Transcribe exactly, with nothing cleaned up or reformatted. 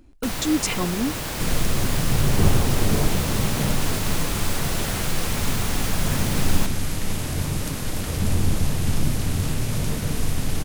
Do tell me.